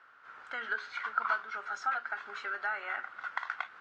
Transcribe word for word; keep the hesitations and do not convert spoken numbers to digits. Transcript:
Też dosyć chyba dużo fasolek, tak mi się wydaje.